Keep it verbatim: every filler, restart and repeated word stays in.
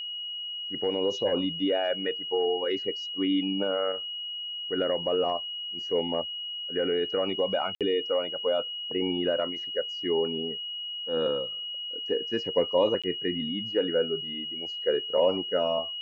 tipo non lo so, l'I D M, tipo Aphex Twin, eh, quella roba là, insomma, a livello elettronico, vabbè, anche l'elettronica poi ha tremila ramificazioni. Eh, te, te c'è qualcosa che prediligi a livello di, di musica elettronica?